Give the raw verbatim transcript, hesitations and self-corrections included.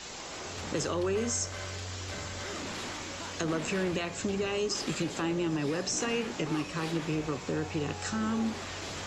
As always, I love hearing back from you guys. You can find me on my website at my cognitive behavioral therapy dot com.